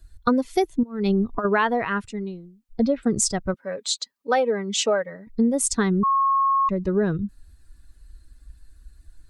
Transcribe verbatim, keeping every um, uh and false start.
On the fifth morning, or rather afternoon, a different step approached, lighter and shorter, and this time entered the room.